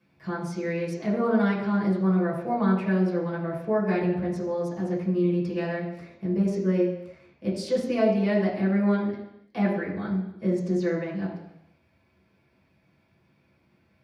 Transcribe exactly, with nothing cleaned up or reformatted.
Khan series. Everyone an icon is one of our four mantras or one of our four guiding principles as a community together. And basically, it's just the idea that everyone, everyone is deserving of